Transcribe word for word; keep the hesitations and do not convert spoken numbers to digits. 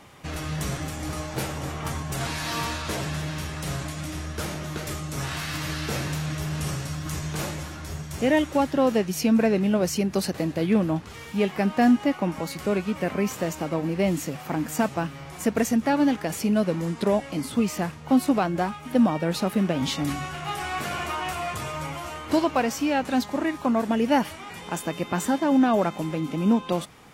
Era el cuatro de diciembre de mil novecientos setenta y uno y el cantante, compositor y guitarrista estadounidense Frank Zappa se presentaba en el casino de Montreux, en Suiza, con su banda The Mothers of Invention. Todo parecía transcurrir con normalidad, hasta que pasada una hora con veinte minutos,